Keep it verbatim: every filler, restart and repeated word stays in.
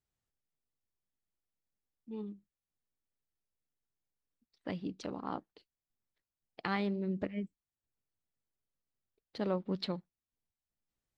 हम्म। सही जवाब। I am impress. चलो पूछो।